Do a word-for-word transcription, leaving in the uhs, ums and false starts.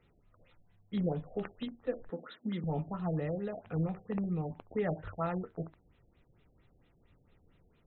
Il en profite pour suivre en parallèle un enseignement théâtral au